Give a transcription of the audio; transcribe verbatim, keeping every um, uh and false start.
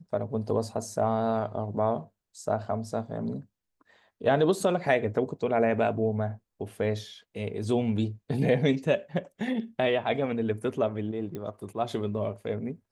فأنا كنت بصحى الساعة أربعة، الساعة خمسة، فاهمني؟ يعني بص أقول لك حاجة، أنت ممكن تقول عليا بقى بومة، خفاش، إيه، زومبي. فاهم أنت؟ أي حاجة من اللي بتطلع بالليل دي ما بتطلعش بالنهار، فاهمني؟